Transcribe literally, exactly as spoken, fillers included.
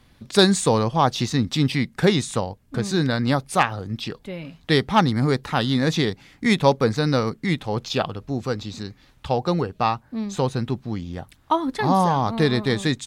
蒸熟的话，其实你进去可以熟，可是呢，嗯、你要炸很久。对对，怕里面会太硬，而且芋头本身的芋头角的部分，其实头跟尾巴熟成度不一样。嗯、哦，这样子啊、哦？对对对，所以